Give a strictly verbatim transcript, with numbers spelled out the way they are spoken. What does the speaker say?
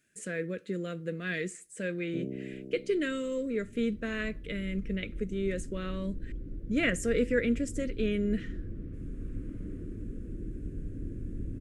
So what do you love the most? So we get to know your feedback and connect with you as well. Yeah, so if you're interested in